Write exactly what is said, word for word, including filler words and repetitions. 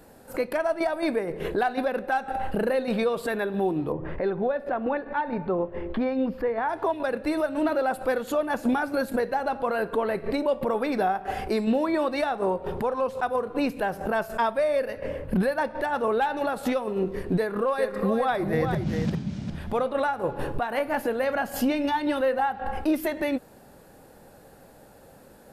que cada día vive la libertad religiosa en el mundo. El juez Samuel Alito, quien se ha convertido en una de las personas más respetadas por el colectivo Provida y muy odiado por los abortistas tras haber redactado la anulación de Roe Wade. Por otro lado, pareja celebra cien años de edad y setenta